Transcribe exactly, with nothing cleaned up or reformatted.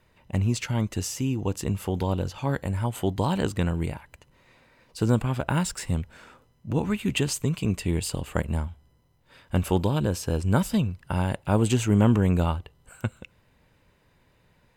And he's trying to see what's in Fudala's heart and how Fudala is going to react. So then the Prophet asks him, what were you just thinking to yourself right now? And Fudala says, nothing. I, I was just remembering God.